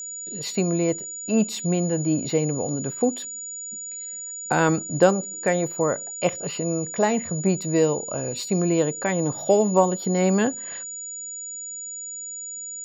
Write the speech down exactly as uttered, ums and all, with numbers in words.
stimuleert iets minder die zenuwen onder de voet. Um, dan kan je voor echt, als je een klein gebied wil uh, stimuleren, kan je een golfballetje nemen.